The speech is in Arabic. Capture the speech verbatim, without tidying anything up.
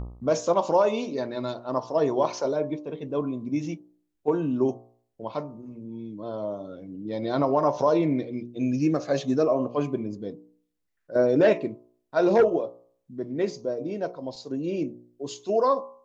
بس انا في رايي، يعني انا انا في رايي هو احسن لاعب جه في تاريخ الدوري الانجليزي كله، ومحد م- آه، يعني انا وانا في رايي ان ان إن دي ما فيهاش جدال او نقاش بالنسبه لي. آه، لكن هل هو بالنسبه لينا كمصريين اسطوره؟